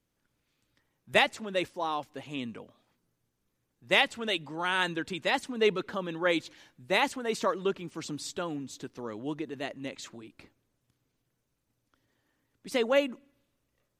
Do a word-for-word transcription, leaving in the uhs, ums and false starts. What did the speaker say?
That's when they fly off the handle. That's when they grind their teeth. That's when they become enraged. That's when they start looking for some stones to throw. We'll get to that next week. You say, Wade,